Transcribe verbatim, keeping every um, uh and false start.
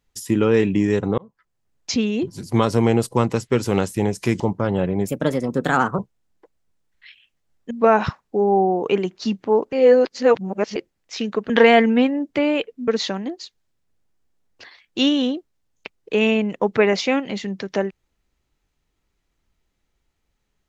estilo de líder, ¿no? Sí, Entonces, más o menos cuántas personas tienes que acompañar en ese proceso en tu trabajo. bajo el equipo de como casi cinco realmente personas y en operación es un total